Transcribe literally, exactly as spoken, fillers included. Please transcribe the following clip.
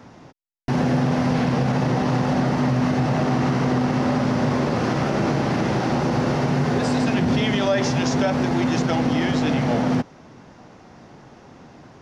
This is an accumulation of stuff that we just don't use anymore.